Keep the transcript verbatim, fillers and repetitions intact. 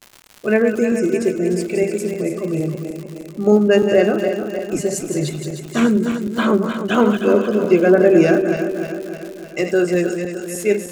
Una vertiginosa Checkpoint cree que se puede comer el mundo entero y se estrella tan, tan, tan, tan, tan, cuando llega a la realidad. Entonces,